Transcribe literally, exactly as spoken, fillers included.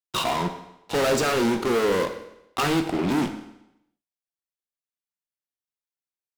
行，后来加了一个阿依古丽。